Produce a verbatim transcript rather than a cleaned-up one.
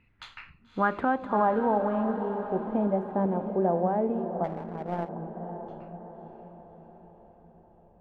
Watoto walio wengi hupenda sana kula wali kwa maharagwe.